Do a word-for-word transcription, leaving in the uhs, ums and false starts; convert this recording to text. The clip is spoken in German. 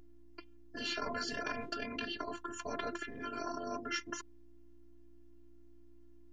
Ich habe Sie eindringlich aufgefordert, für Ihre arabischen